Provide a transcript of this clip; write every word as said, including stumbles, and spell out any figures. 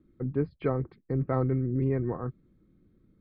Disjunct and found in Myanmar.